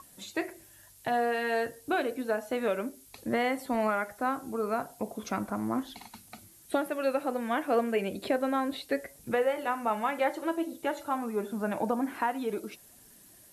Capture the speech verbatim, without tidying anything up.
Ee, böyle güzel, seviyorum. Ve son olarak da burada da okul çantam var. Sonrasında burada da halım var. Halım da yine Ikea'dan almıştık. Ve de lambam var. Gerçi buna pek ihtiyaç kalmadı, görüyorsunuz. Hani odamın her yeri ışık.